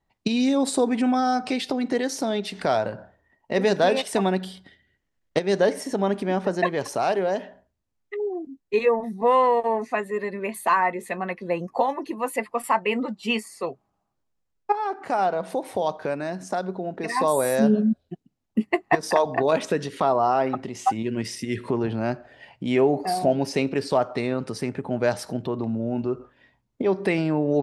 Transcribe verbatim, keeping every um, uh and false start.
E eu soube de uma questão interessante, cara. É O verdade quê? que semana que é verdade que semana que vem vai fazer aniversário, é? Eu vou fazer aniversário semana que vem. Como que você ficou sabendo disso? Ah, cara, fofoca, né? Sabe como o pessoal é? Gracinha. O pessoal gosta de falar entre si, nos círculos, né? E eu, como sempre, sou atento, sempre converso com todo mundo. Eu tenho